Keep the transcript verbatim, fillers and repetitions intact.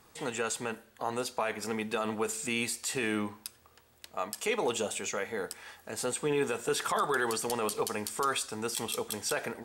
Adjustment on this bike is going to be done with these two um, cable adjusters right here. And since we knew that this carburetor was the one that was opening first and this one was opening second,